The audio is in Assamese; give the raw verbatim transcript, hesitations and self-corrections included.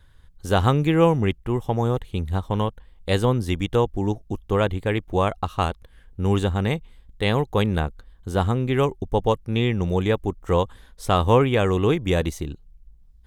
জাহাংগীৰৰ মৃত্যুৰ সময়ত সিংহাসনত এজন জীৱিত পুৰুষ উত্তৰাধিকাৰী পোৱাৰ আশাত নুৰজাহানে তেওঁৰ কন্যাক জাহাংগীৰৰ উপপত্নীৰ নোমলীয়া পুত্ৰ শ্বাহৰয়াৰলৈ বিয়া দিছিল।